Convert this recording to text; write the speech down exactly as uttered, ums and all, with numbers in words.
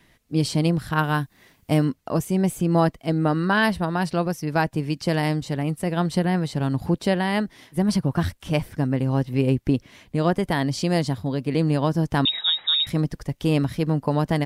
ישנים חרה, הם עושים משימות, הם ממש ממש לא בסביבה הטבעית שלהם, של האינסטגרם שלהם ושל הנוחות שלהם. זה מה שכל כך כיף גם בלראות וי איי פי. לראות את האנשים האלה שאנחנו רגילים לראות אותם הכי מתוקתקים, הכי במקומות